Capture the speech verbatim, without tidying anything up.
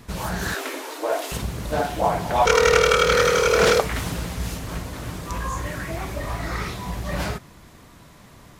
Well, that's why